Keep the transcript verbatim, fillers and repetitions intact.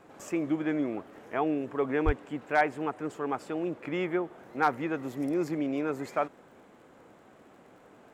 Sem dúvida nenhuma. É um programa que traz uma transformação incrível na vida dos meninos e meninas do estado.